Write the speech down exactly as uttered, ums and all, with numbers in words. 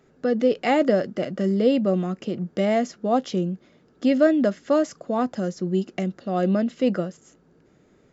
but they added that the labour market bears watching given the first quarter's weak employment figures.